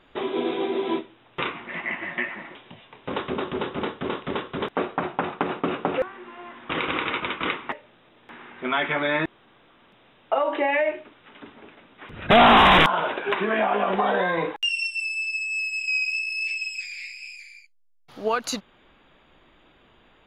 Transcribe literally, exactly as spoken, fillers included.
Can I come in? Okay. Ah! Give me all your money. What to